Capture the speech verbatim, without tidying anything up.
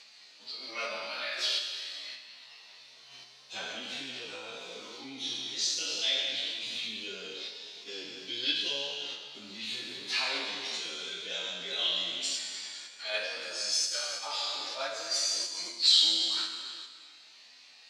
achtunddreißigsten Zug